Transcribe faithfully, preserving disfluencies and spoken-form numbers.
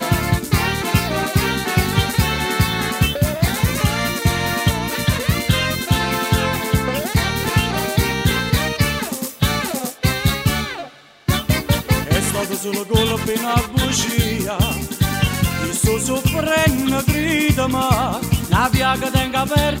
Sul golpe na bugia il suo soffrendo grida ma la viaga tenga aperta